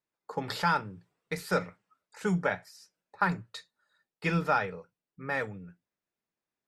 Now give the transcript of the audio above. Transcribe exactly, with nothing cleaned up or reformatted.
Cwm Llan, Uthr, Rhywbeth, Paent, Gulddail, Mewn.